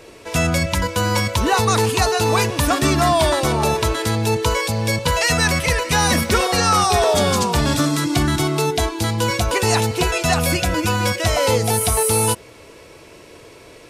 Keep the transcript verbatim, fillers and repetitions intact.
La magia del buen sonido. Everkirka Studio. Creatividad sin límites.